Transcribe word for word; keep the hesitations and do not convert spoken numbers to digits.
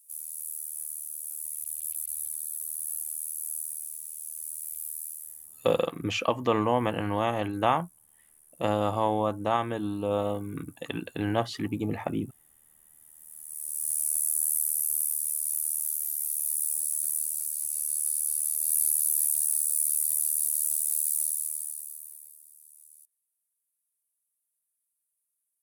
آه، مش أفضل نوع من أنواع الدعم. آه، هو الدعم ال- آم، ال- النفسي اللي بيجي من الحبيبة.